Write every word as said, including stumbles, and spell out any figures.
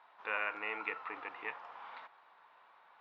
uh, name get printed here.